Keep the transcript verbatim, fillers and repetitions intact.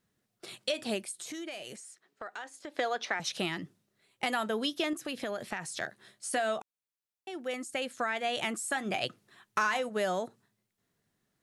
It takes two days for us to fill a trash can. And on the weekends, we fill it faster. So Wednesday, Friday, and Sunday, I will